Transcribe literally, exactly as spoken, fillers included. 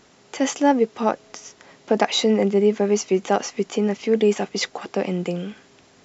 Tesla reports production and deliveries results within A few days of each quarter ending